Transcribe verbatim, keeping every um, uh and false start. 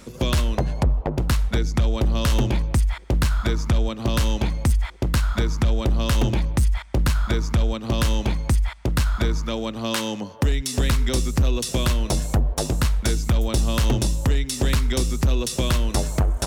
Phone. There's no one home. There's no one home. There's no one home. There's no one home. There's no one home. Ring, ring goes the telephone. There's no one home. Ring, ring goes the telephone.